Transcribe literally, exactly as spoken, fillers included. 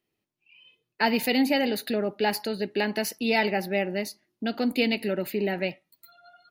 A diferencia de los cloroplastos de plantas y algas verdes, no contiene clorofila be.